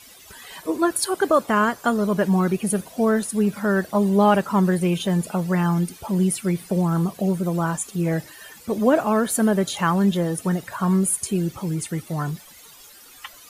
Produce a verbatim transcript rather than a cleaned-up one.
Let's talk about that a little bit more because, of course, we've heard a lot of conversations around police reform over the last year. But what are some of the challenges when it comes to police reform?